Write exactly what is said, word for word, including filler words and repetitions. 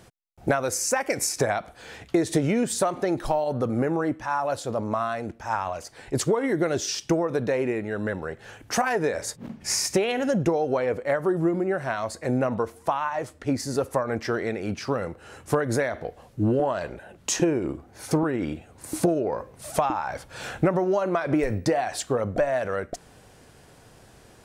Now, the second step is to use something called the memory palace or the mind palace. It's where you're going to store the data in your memory. Try this. Stand in the doorway of every room in your house and number five pieces of furniture in each room. For example, one, two, three, four, five. Number one might be a desk or a bed or a